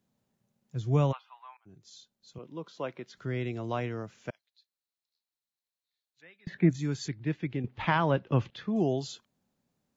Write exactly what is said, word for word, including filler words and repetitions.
as well as the luminance. So it looks like it's creating a lighter effect. Vegas gives you a significant palette of tools